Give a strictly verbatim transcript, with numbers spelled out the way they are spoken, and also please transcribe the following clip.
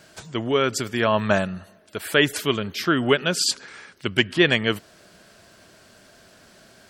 the words of the Amen, the faithful and true witness, the beginning of